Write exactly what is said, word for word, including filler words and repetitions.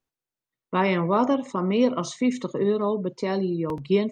By in oarder fan mear as fyftich euro betelje jo gjin